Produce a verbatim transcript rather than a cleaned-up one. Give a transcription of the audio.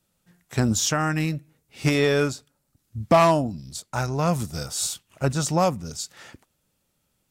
concerning his bones. I love this. I just love this.